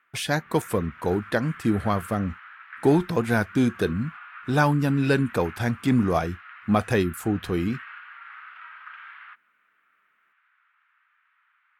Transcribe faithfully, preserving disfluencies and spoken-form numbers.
xác có phần cổ trắng thiêu hoa văn, cố tỏ ra tươi tỉnh, lao nhanh lên cầu thang kim loại mà thầy phù thủy